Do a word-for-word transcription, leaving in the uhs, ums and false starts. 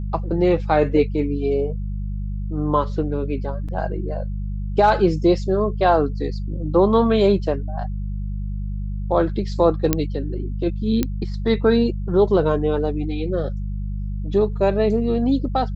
अपने फायदे के लिए मासूम लोगों की जान जा रही है। क्या इस देश में हो, क्या उस देश में हो, दोनों में यही चल रहा है। पॉलिटिक्स बहुत गंदी चल रही है, क्योंकि इस पे कोई रोक लगाने वाला भी नहीं है ना। जो कर रहे हैं, उन्हीं के पास